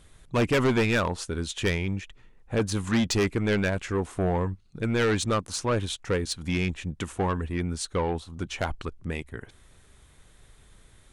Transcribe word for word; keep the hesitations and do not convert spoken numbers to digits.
Like everything else that has changed, heads have retaken their natural form, and there is not the slightest trace of the ancient deformity in the skulls of the chaplet makers.